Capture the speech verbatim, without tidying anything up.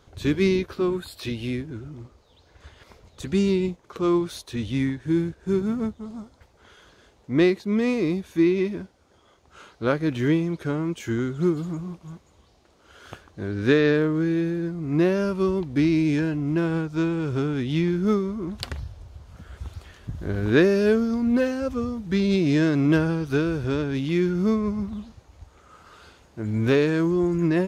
to be close to you, to be close to you, makes me feel like a dream come true. There will never be another you. There will never be another you. There will never